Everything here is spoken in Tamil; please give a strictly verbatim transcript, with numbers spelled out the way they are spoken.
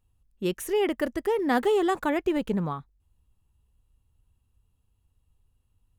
எக்ஸ்ரே எடுக்கறதுக்கு நகையெல்லாம் கழட்டி வைக்கணுமா?